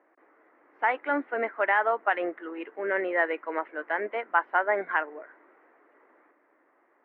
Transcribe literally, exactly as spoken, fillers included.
Cyclone fue mejorado para incluir una unidad de coma flotante basada en hardware.